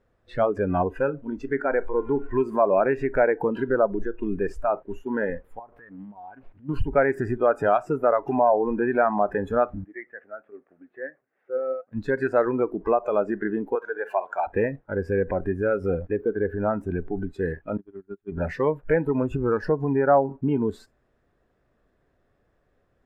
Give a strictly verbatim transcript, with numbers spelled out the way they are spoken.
și alte în altfel, municipii care produc plus valoare și care contribuie la bugetul de stat cu sume foarte mari. Nu știu care este situația astăzi, dar acum o lună de zile am atenționat Direcția Finanțelor Publice să încerce să ajungă cu plata la zi privind cotele defalcate, care se repartizează de către finanțele publice la nivelul județului Brașov, pentru municipiul Brașov, unde erau minus